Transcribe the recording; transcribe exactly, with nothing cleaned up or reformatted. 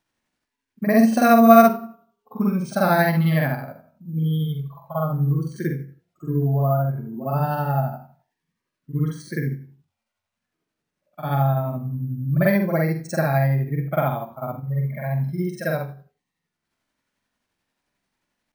ไม่ทราบว่าคุณทรายเนี่ยมีความรู้สึกกลัวหรือว่ารู้สึกอ่าไม่ไว้ใจหรือเปล่าครับในการที่จะ